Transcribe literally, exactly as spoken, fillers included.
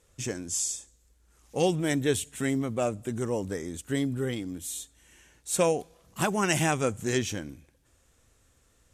visions. Old men just dream about the good old days, dream dreams. So I want to have a vision.